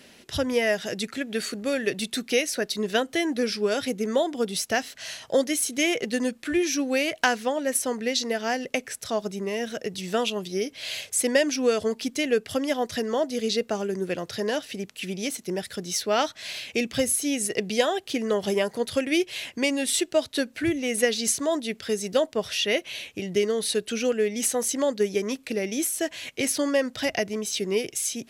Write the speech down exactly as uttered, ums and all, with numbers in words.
Première du club de football du Touquet, soit une vingtaine de joueurs et des membres du staff ont décidé de ne plus jouer avant l'Assemblée générale extraordinaire du vingt janvier. Ces mêmes joueurs ont quitté le premier entraînement dirigé par le nouvel entraîneur Philippe Cuvillier, c'était mercredi soir. Ils précisent bien qu'ils n'ont rien contre lui, mais ne supportent plus les agissements du président Porchet. Ils dénoncent toujours le licenciement de Yannick Lalisse et sont même prêts à démissionner si